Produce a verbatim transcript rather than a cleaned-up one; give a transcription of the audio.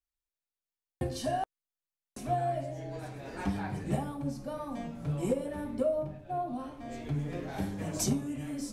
Now it's gone, and I don't know why. To this